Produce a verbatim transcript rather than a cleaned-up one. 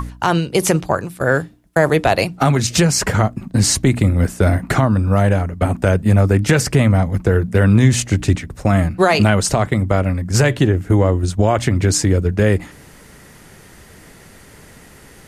um, it's important for, for everybody. I was just car- speaking with uh, Carmen Rideout about that. You know, they just came out with their, their new strategic plan. Right. And I was talking about an executive who I was watching just the other day.